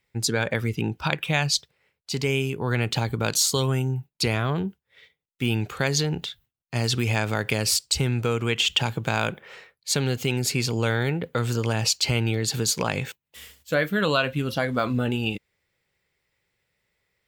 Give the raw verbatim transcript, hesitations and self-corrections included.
It's about everything podcast. Today, we're going to talk about slowing down, being present, as we have our guest Tim Bodewich talk about some of the things he's learned over the last ten years of his life. So I've heard a lot of people talk about money.